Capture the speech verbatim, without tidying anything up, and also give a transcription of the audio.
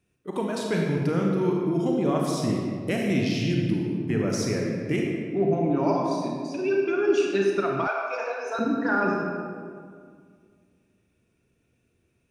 Eu começo perguntando: o home office é regido pela C L T? O home office seria apenas esse trabalho que é realizado em casa.